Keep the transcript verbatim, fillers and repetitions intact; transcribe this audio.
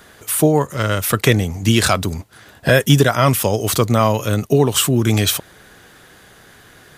voor uh, verkenning die je gaat doen. He, iedere aanval, of dat nou een oorlogsvoering is